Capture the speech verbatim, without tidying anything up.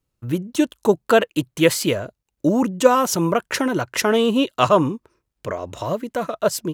विद्युत्कुक्कर् इत्यस्य ऊर्जासंरक्षणलक्षणैः अहं प्रभावितः अस्मि।